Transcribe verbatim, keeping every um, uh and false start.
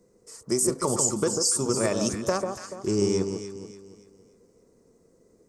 Debe ser como súper surrealista. Eh,